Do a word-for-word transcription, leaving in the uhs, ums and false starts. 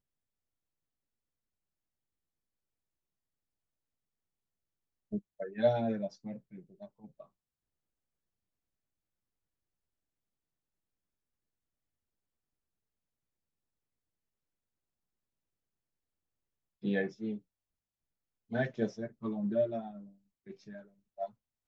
Cualquiera de las partes de una copa. Y ahí sí, no hay que hacer Colombia la la leche de la mitad.